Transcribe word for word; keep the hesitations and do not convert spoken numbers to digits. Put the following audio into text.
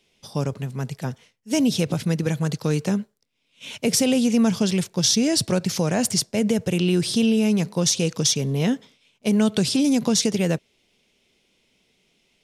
χωροπνευματικά. Δεν είχε επαφή με την πραγματικότητα. Εξελέγει δήμαρχος Λευκωσίας πρώτη φορά στις πέντε Απριλίου χίλια εννιακόσια είκοσι εννέα, ενώ το χίλια εννιακόσια τριάντα